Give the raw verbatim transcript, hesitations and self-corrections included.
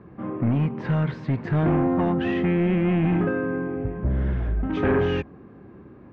میترسی تنهاشی چشم